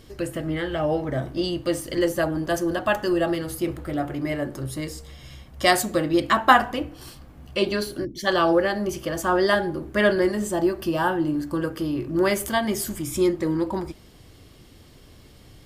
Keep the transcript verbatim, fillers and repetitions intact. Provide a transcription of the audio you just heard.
pues terminan la obra y pues la segunda, la segunda parte dura menos tiempo que la primera, entonces queda súper bien. Aparte, ellos, o sea, la obra ni siquiera está hablando, pero no es necesario que hablen, con lo que muestran es suficiente, uno como que